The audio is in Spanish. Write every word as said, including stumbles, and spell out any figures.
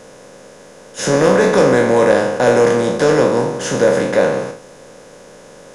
Su nombre conmemora al ornitólogo sudafricano.